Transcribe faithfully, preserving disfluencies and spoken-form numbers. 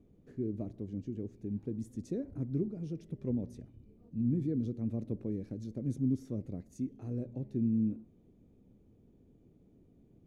warto wziąć udział w tym plebiscycie, a druga rzecz to promocja. My wiemy, że tam warto pojechać, że tam jest mnóstwo atrakcji, ale o tym